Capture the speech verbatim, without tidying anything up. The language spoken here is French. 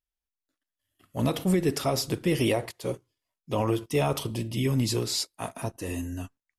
On a trouvé des traces de périacte dans le théâtre de Dionysos à Athènes.